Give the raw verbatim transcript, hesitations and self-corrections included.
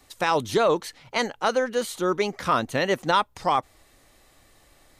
foul jokes, and other disturbing content if not proper.